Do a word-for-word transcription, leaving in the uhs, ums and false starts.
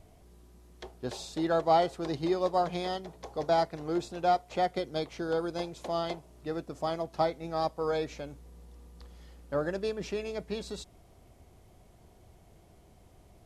Just seat our vise with the heel of our hand, go back and loosen it up, check it, make sure everything's fine, give it the final tightening operation. Now we're going to be machining a piece of